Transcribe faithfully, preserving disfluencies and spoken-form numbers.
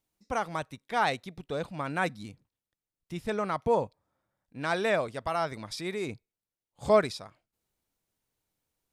πραγματικά εκεί που το έχουμε ανάγκη. Τι θέλω να πω? Να λέω, για παράδειγμα, Siri, χώρισα.